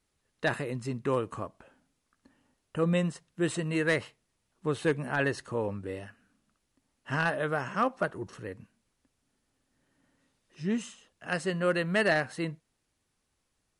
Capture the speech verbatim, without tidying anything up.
dachte in sin Dollkopf. Tomins wüsse nie recht, wo sögen alles kommen wär. Ha überhaupt wat utfreden. Just als er nur den Mittag sin